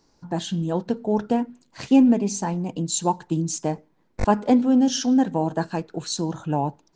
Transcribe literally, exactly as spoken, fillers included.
personeeltekorte, geen medisyne en swak dienste, wat inwoners sonder waardigheid of sorg laat.